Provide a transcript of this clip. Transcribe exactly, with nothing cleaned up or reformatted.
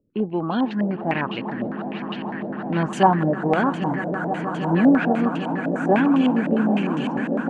и бумажными корабликами. Но самое главное, в нем живут самые любимые люди.